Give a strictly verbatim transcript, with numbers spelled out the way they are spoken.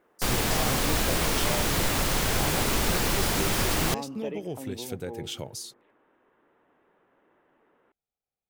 Nicht nur beruflich für Dating-Shows.